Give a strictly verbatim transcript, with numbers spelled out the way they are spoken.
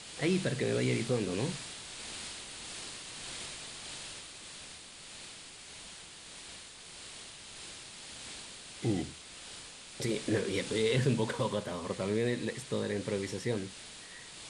ahí para que me vaya habituando, ¿no? Mm. Sí, no, y es un poco agotador también el- esto de la improvisación.